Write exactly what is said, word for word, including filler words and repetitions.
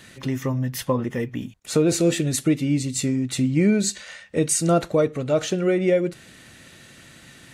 from its public I P. So this solution is pretty easy to, to use. It's not quite production ready, I would